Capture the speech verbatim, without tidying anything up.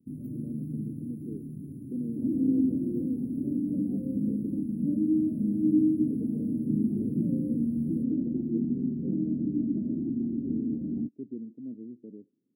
que tienen como esas historias